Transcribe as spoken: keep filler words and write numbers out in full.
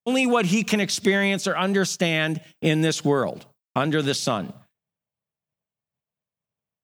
only what he can experience or understand in this world, under the sun.